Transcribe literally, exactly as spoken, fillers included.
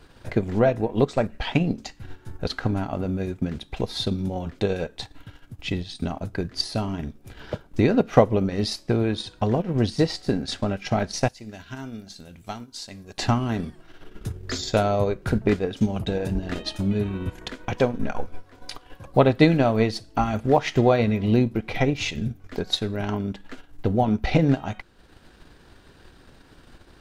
of red, what looks like paint has come out of the movement, plus some more dirt, which is not a good sign. The other problem is there was a lot of resistance when I tried setting the hands and advancing the time. So it could be there's more dirt and then it's moved. I don't know. What I do know is I've washed away any lubrication that's around the one pin that I